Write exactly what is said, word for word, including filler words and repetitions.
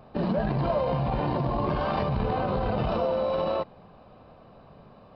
Let it go!